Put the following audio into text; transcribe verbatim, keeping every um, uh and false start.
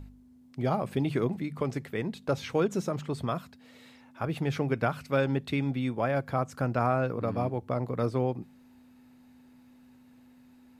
Ja, finde ich irgendwie konsequent. Dass Scholz es am Schluss macht, habe ich mir schon gedacht, weil mit Themen wie Wirecard-Skandal oder mhm. Warburg Bank oder so,